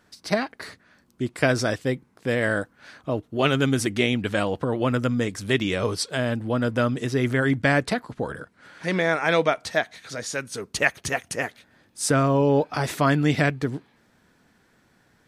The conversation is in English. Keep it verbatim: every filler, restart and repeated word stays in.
tech, because I think they're, oh, one of them is a game developer, one of them makes videos, and one of them is a very bad tech reporter. Hey, man, I know about tech because I said so. Tech, tech, tech. So I finally had to